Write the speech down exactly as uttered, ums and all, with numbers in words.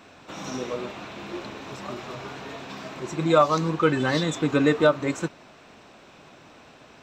basically आगा नूर का design है, इस पे गले पे आप देख सकते